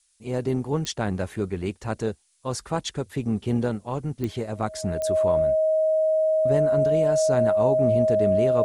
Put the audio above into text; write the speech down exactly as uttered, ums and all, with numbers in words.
er den Grundstein dafür gelegt hatte, aus quatschköpfigen Kindern ordentliche Erwachsene zu formen. Wenn Andreas seine Augen hinter dem Lehrer